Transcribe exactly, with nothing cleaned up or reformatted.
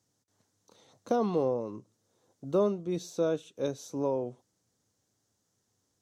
Come on, don't be such a slob.